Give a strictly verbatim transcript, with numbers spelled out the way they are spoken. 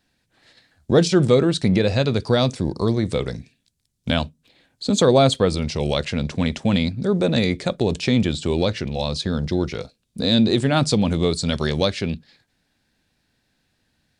Registered voters can get ahead of the crowd through early voting. Now, since our last presidential election in twenty twenty, there have been a couple of changes to election laws here in Georgia. And if you're not someone who votes in every election,